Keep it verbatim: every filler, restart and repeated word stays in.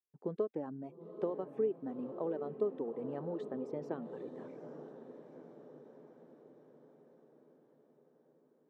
kun toteamme Tova Friedmanin olevan totuuden ja muistamisen sankaritar.